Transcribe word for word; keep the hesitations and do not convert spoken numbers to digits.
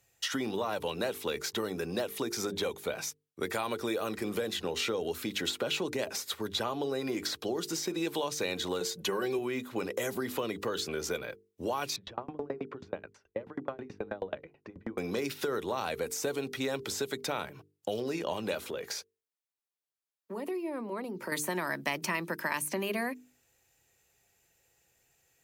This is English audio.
Stream live on Netflix during the Netflix is a Joke Fest. The comically unconventional show will feature special guests where John Mulaney explores the city of Los Angeles during a week when every funny person is in it. Watch John Mulaney Presents Everybody's in L A, debuting May third live at seven p.m. Pacific Time, only on Netflix. Whether you're a morning person or a bedtime procrastinator,